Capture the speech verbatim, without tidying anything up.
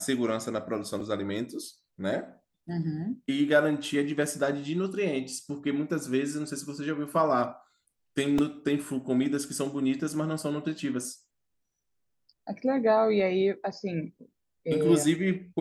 segurança na produção dos alimentos, né? Uhum. E garantir a diversidade de nutrientes, porque muitas vezes, não sei se você já ouviu falar, tem, tem comidas que são bonitas, mas não são nutritivas. Ah, que legal. E aí, assim... Inclusive,